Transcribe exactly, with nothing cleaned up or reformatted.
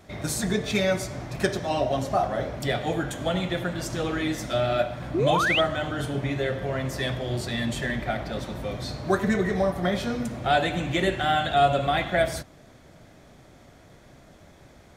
This is a good chance to catch them all at one spot, right? Yeah, over twenty different distilleries. Uh, most of our members will be there pouring samples and sharing cocktails with folks. Where can people get more information? Uh, they can get it on uh, the MyCraft